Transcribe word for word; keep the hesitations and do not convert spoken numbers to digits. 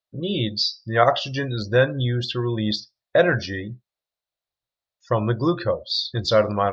needs, the oxygen is then used to release energy from the glucose inside of the mitochondria.